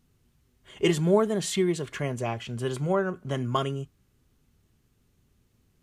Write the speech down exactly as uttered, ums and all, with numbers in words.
It is more than a series of transactions. It is more than money.